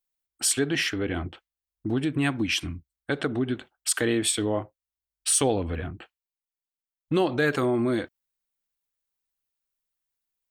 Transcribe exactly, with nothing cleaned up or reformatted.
Следующий вариант будет необычным. Это будет, скорее всего, соло-вариант. Но до этого мы